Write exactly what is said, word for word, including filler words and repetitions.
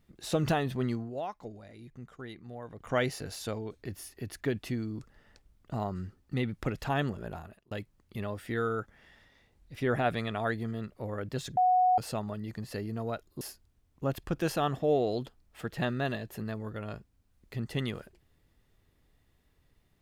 sometimes when you walk away, you can create more of a crisis. So it's it's good to um, maybe put a time limit on it. Like, you know, if you're if you're having an argument or a disagreement with someone, you can say, you know what, let's, let's put this on hold for ten minutes, and then we're going to continue it.